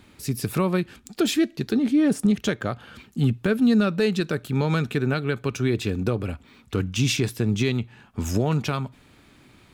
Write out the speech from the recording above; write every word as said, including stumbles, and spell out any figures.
cyfrowej, to świetnie, to niech jest, niech czeka. I pewnie nadejdzie taki moment, kiedy nagle poczujecie, dobra, to dziś jest ten dzień, włączam